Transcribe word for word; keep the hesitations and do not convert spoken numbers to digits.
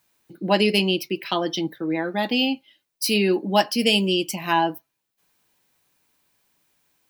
what do they need to be college and career ready, to what do they need to have